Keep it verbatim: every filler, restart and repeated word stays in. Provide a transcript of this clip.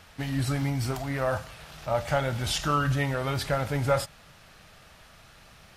It usually means that we are uh, kind of discouraging or those kind of things. That's